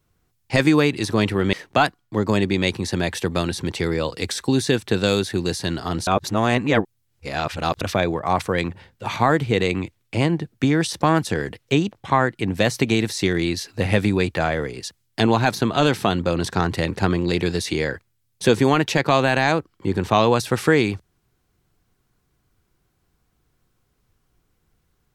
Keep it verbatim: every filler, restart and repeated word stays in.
Heavyweight is going to remain, but we're going to be making some extra bonus material exclusive to those who listen on Spotify. Yeah, yeah, Spotify, we're offering the hard-hitting and beer-sponsored eight-part investigative series, The Heavyweight Diaries. And we'll have some other fun bonus content coming later this year. So if you want to check all that out, you can follow us for free